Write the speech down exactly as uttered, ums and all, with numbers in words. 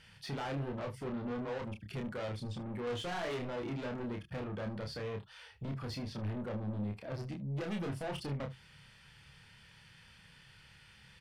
til lejligheden opfundet noget med ordensbekendtgørelsen, som man gjorde i Sverige, eller et eller andet Lex Paludan, der sagde, at lige præcis som han gør, må man ikke. Altså, de, jeg vil vel forestille mig,